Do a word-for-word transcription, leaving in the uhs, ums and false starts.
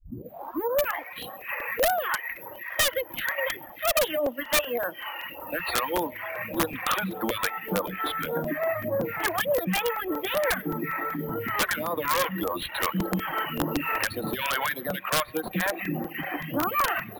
Watch! Look! There's a tiny city over there! That's an old wooden cliff-dwelling village, man. I wonder if anyone's there. Look at how the road goes to it. Guess it's the only way to get across this canyon. Ah,